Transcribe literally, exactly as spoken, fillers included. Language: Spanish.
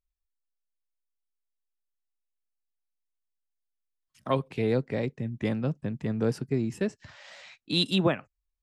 Ok, ok, te entiendo, te entiendo eso que dices. Y, y bueno.